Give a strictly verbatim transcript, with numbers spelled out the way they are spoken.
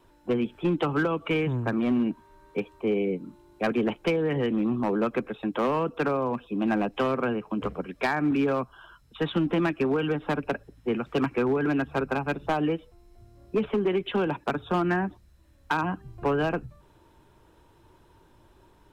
de distintos bloques, mm. también este Gabriela Esteves de mi mismo bloque presentó otro, Jimena Latorre de Juntos por el Cambio. O sea, es un tema que vuelve a ser, tra- de los temas que vuelven a ser transversales, y es el derecho de las personas a poder